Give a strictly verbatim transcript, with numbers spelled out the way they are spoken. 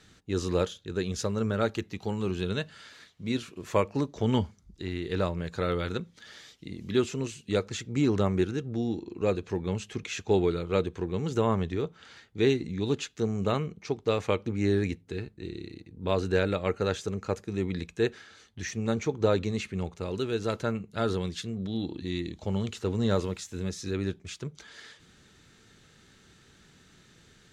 yazılar ya da insanların merak ettiği konular üzerine bir farklı konu e, ele almaya karar verdim. E, biliyorsunuz yaklaşık bir yıldan beridir bu radyo programımız, Türk İşi Kovboylar radyo programımız devam ediyor. Ve yola çıktığımdan çok daha farklı bir yere gitti. E, bazı değerli arkadaşların katkıyla birlikte düşündüğümden çok daha geniş bir nokta aldı. Ve zaten her zaman için bu e, konunun kitabını yazmak istediğimi size belirtmiştim.